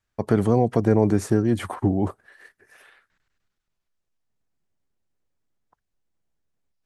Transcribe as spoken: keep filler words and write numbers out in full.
me rappelle vraiment pas des noms des séries, du coup.